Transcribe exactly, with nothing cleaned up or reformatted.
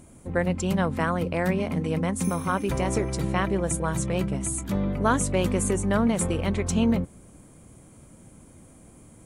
Bernardino Valley area and the immense Mojave Desert to fabulous Las Vegas. Las Vegas is known as the entertainment